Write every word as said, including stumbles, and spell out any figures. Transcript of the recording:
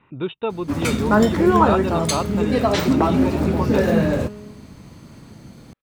ದುಷ್ಟಬುದ್ಧಿಯ ಯೋಗಕ್ಕೆ ರಾಜನ ಪ್ರಾರ್ಥನೆಯನ್ನು ಅಂಗೀಕರಿಸಿಕೊಂಡರು.